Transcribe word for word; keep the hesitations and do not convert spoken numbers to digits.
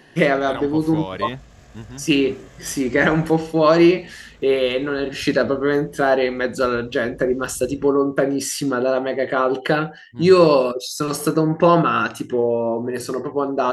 che aveva bevuto un po' fuori. Un po'. Sì, sì, che era un po' fuori e non è riuscita proprio a entrare in mezzo alla gente, è rimasta tipo lontanissima dalla mega calca. Mm. Io ci sono stato un po', ma tipo me ne sono proprio andato